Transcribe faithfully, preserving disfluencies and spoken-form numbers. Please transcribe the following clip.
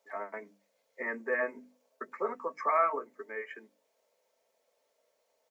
time. And then for clinical trial information,